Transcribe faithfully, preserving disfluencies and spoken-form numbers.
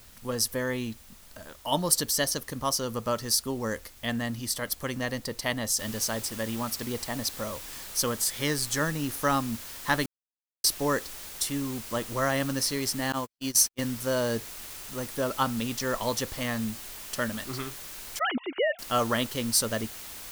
was very uh, almost obsessive compulsive about his schoolwork, and then he starts putting that into tennis and decides that he wants to be a tennis pro. So it's his journey from having sport to like where I am in the series now. He's in the like the a major All Japan tournament, mm-hmm. uh, ranking so that he